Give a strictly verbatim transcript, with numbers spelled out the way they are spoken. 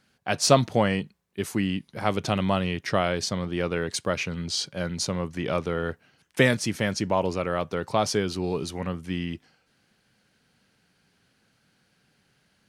at some point, if we have a ton of money, try some of the other expressions and some of the other fancy, fancy bottles that are out there. Clase Azul is one of the